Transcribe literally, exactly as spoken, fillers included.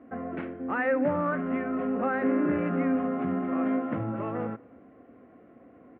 I want you, I need you.